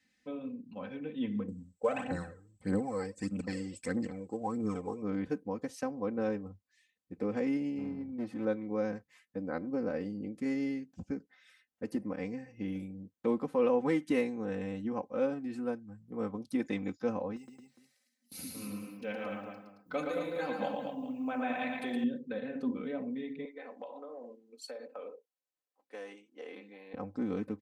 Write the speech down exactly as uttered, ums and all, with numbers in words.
Ơ, mọi thứ nó yên bình quá đáng. À, thì đúng rồi, thì tùy cảm nhận của mỗi người, mỗi người thích mỗi cách sống mỗi nơi mà. Thì tôi thấy Ừm. New Zealand qua hình ảnh với lại những cái thứ ở trên mạng á, thì tôi có follow mấy trang mà du học ở New Zealand mà, nhưng mà vẫn chưa tìm được cơ hội. Ừm, vậy hả? Có cái cái học bổng Mana-Aki á, để tôi gửi ông cái cái cái học bổng đó ông xem thử. OK, vậy ông cứ gửi tôi